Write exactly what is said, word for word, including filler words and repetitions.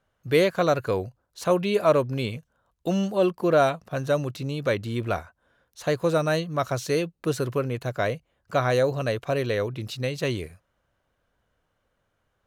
बे खालारखौ सऊदी आरबनि उम्म अल-कुरा फान्जामुथिनि बायदियैब्ला, सायख'जानाय माखासे बोसोरफोरनि थाखाय गाहायाव होनाय फारिलाइयाव दिन्थिनाय जायो।